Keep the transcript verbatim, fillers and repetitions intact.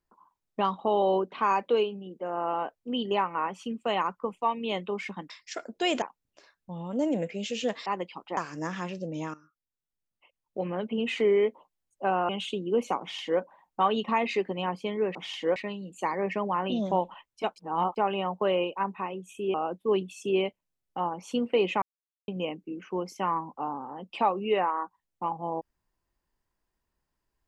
然后它对你的力量啊、兴奋啊各方面都是很对的。哦，那你们平时是大的挑战打呢，还是怎么样？我们平时呃是一个小时，然后一开始肯定要先热身一下，热身完了以后，嗯、教教练会安排一些呃做一些呃心肺上训练，比如说像呃跳跃啊，然后